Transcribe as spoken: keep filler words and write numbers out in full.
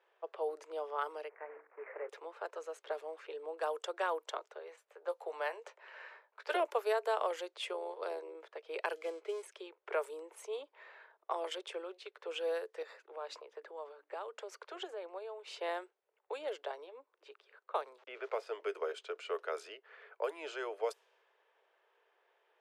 południowoamerykańskich rytmów, a to za sprawą filmu Gaucho Gaucho. To jest dokument, który opowiada o życiu w takiej argentyńskiej prowincji, o życiu ludzi, którzy, tych właśnie tytułowych gauchos, którzy zajmują się ujeżdżaniem dzikich koni. I wypasem bydła jeszcze przy okazji. Oni żyją własnym